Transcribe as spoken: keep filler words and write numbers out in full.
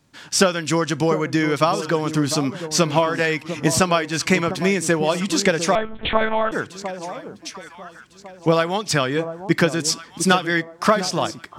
Southern Georgia boy would do if I was going through some some heartache and somebody just came up to me and said, well, you just got to try try harder. Well, I won't tell you because it's it's not very Christ-like.